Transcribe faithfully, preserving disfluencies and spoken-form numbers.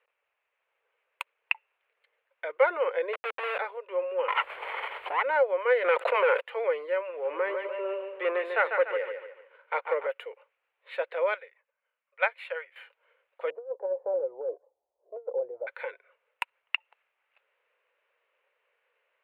Abano ani ahodo mu a wana wo man na koma to wonyam wo man yimu bi ne sa kwade akrobeto Shatawale Black Sheriff Kwadu Kansala Road Oliver Khan